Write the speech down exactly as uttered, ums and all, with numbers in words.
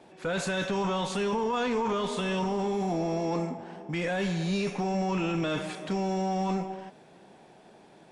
فستبصر ويبصرون بأيكم المفتون